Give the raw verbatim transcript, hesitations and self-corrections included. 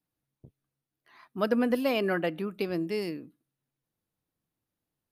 மொத மொதல்ல என்னோட டியூட்டி வந்து